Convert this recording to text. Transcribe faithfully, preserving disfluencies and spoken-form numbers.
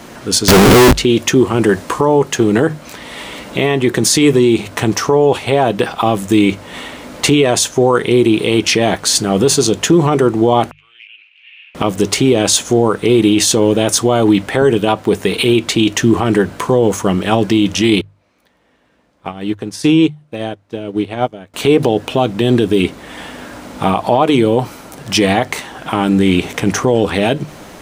This is an A T two hundred Pro tuner, and you can see the control head of the T S four eighty H X. Now this is a two hundred watt version of the T S four eighty, so that's why we paired it up with the A T two hundred Pro from L D G. Uh, you can see that uh, we have a cable plugged into the uh, audio jack on the control head.